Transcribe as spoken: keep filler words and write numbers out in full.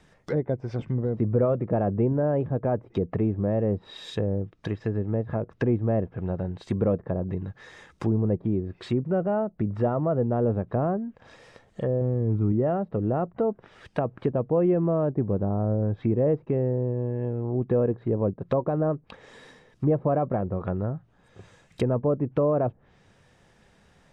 Έκατσες, ας πούμε. Την πρώτη καραντίνα είχα κάτσει και τρεις μέρες, ε, τρεις-τέσσερις μέρες, είχα, τρεις μέρες πρέπει να ήταν στην πρώτη καραντίνα. Που ήμουν εκεί, ξύπναγα, πιτζάμα, δεν άλλαζα καν. Ε, δουλειά στο λάπτοπ τα, και το απόγευμα τίποτα. Σειρές και ούτε όρεξη για βόλτα. Το έκανα μία φορά, πρέπει να το έκανα. Και να πω ότι τώρα